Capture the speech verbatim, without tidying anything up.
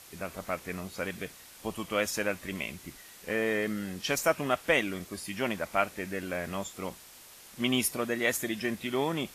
e d'altra parte non sarebbe potuto essere altrimenti. Ehm, c'è stato un appello in questi giorni da parte del nostro Ministro degli Esteri Gentiloni